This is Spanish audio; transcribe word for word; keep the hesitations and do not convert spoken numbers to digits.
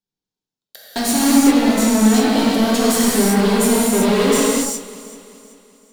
internacional en todas las categorías inferiores.